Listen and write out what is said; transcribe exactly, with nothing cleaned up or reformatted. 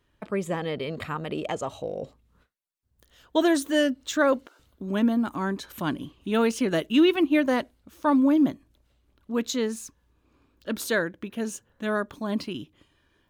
represented in comedy as a whole. Well, there's the trope, women aren't funny. You always hear that. You even hear that from women, which is absurd because there are plenty